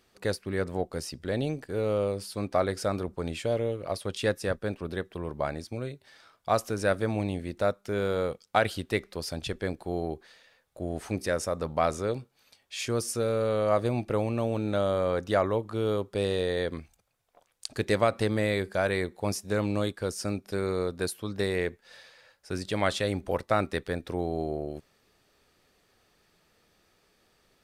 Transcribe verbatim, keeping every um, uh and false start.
podcastului Advocacy Planning. Sunt Alexandru Pănișoară, Asociația pentru Dreptul Urbanismului. Astăzi avem un invitat arhitect, o să începem cu, cu funcția sa de bază și o să avem împreună un dialog pe câteva teme care considerăm noi că sunt destul de, să zicem așa, importante pentru